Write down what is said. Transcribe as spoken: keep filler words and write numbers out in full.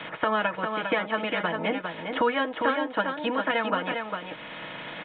특성화라고 지시한 혐의를 받는 조현천 전 기무사령관이